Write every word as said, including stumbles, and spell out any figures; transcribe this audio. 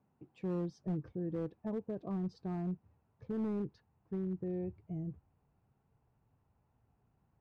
Lecturers included Albert Einstein, Clement Greenberg, and